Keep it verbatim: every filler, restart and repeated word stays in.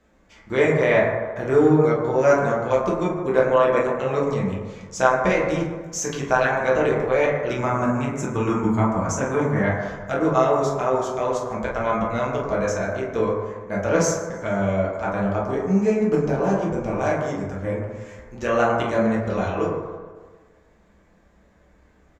Gue yang kayak, aduh gak kuat, gak kuat tuh gue udah mulai banyak ngeluhnya nih. Sampai di sekitaran, gak tau deh, pokoknya lima menit sebelum buka puasa gue kayak, aduh aus, aus, aus, sampai ngambek-ngambek pada saat itu. Nah terus uh, kata nyokap gue, enggak ini bentar lagi, bentar lagi gitu kan. Jalan tiga menit berlalu,